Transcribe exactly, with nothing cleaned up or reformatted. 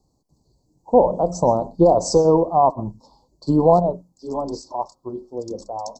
Cool, excellent. Yeah, so um, do you want to do you want to just talk briefly about